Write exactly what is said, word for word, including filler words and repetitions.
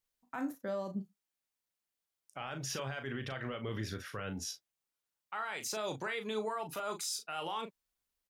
I'm thrilled. I'm so happy to be talking about movies with friends. All right, so Brave New World, folks. Uh, long